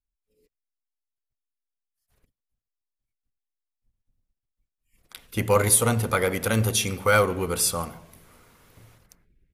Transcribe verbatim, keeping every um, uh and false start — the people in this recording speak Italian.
Tipo al ristorante pagavi trentacinque euro due persone.